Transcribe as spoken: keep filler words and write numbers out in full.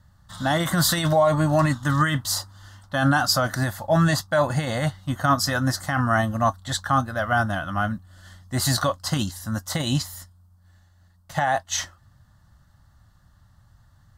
Now you can see why we wanted the ribs down that side, because if on this belt here, you can't see it on this camera angle, and I just can't get that around there at the moment. This has got teeth, and the teeth catch